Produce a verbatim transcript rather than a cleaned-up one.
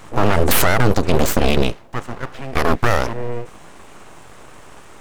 memang besar untuk industri ini.